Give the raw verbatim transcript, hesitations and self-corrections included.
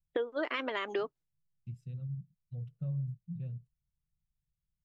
từ ai mà làm được. Thì sẽ là một câu, được chưa?